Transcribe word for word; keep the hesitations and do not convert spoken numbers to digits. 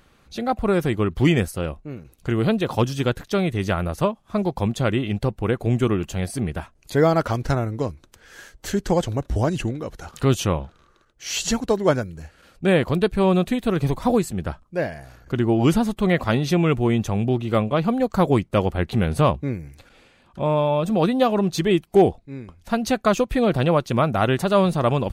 싱가포르에서 이걸 부인했어요. 음. 그리고 현재 거주지가 특정이 되지 않아서 한국 검찰이 인터폴에 공조를 요청했습니다. 제가 하나 감탄하는 건 트위터가 정말 보안이 좋은가 보다. 그렇죠. 쉬지 않고 떠들고 앉았는데. 네, 권 대표는 트위터를 계속 하고 있습니다. 네. 그리고 의사소통에 관심을 보인 정부기관과 협력하고 있다고 밝히면서 음. 어, 지금 어딨냐 그러면 집에 있고 음. 산책과 쇼핑을 다녀왔지만 나를 찾아온 사람은 없,